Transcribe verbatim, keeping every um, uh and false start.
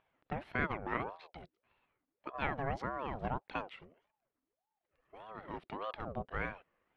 They're fairly realistic, but now there is only a little tension. Well, I have to eat humble bread.